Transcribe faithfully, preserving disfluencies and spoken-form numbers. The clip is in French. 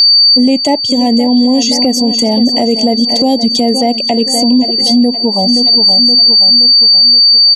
L'étape ira néanmoins jusqu'à son terme avec la victoire du Kazakh Alexandre Vinokourov.